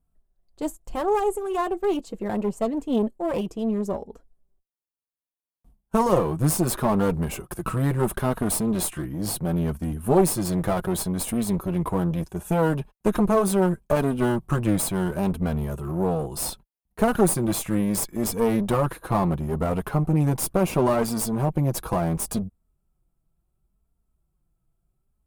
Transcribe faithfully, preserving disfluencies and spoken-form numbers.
Just tantalizingly out of reach if you're under seventeen or eighteen years old. Hello, this is Conrad Mishuk, the creator of Kakos Industries, many of the voices in Kakos Industries, including Korndeith the third, the composer, editor, producer, and many other roles. Kakos Industries is a dark comedy about a company that specializes in helping its clients to